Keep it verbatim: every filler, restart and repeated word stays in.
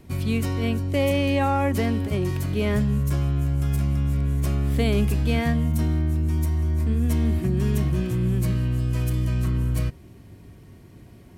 If you think they are, then think again. Think again. Mm-hmm.